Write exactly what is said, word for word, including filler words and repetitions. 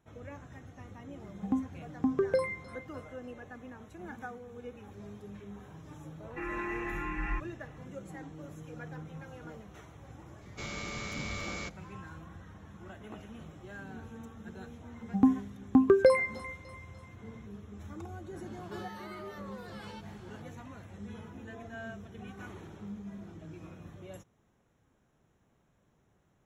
Orang akan tanya-tanya mana satu batang pinang. Betul ke ni batang pinang? Macam nak tahu jadi? Boleh tak tunjuk sampel sikit batang pinang yang mana? Batang pinang, urat dia macam ni. Dia agak sama aja saya tengok urat dia ni. Urat dia sama. Tapi bila kita macam ni tahu. Lagi biasa.